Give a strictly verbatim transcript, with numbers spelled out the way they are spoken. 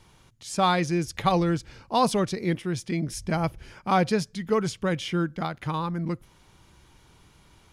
sizes, colors, all sorts of interesting stuff. Uh, just go to spreadshirt dot com and look